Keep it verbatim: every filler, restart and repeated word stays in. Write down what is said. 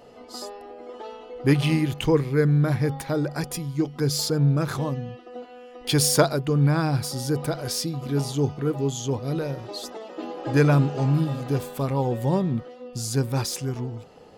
بگیر طره مه طلعتی و قصه مخوان، که سعد و نحس ز تأثیر زهره و زحل است. دلم امید فراوان ز وصل روی